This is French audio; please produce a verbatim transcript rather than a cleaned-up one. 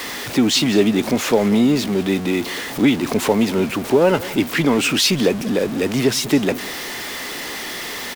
C'était aussi vis-à-vis des conformismes, des, des, oui, des conformismes de tout poil, et puis dans le souci de la, la, la diversité de la